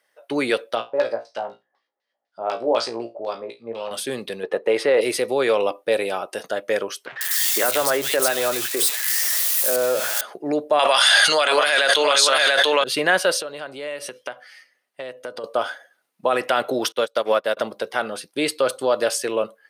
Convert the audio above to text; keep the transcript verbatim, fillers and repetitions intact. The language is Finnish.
tuijottaa pelkästään vuosilukua, milloin on syntynyt, että ei se, ei se voi olla periaate tai peruste. Ihan sama itselläni on yksi ö, lupaava nuori urheilija tulossa. Sinänsä se on ihan jees, että, että tota, valitaan kuusitoistavuotiaita, mutta että hän on sitten viisitoistavuotias silloin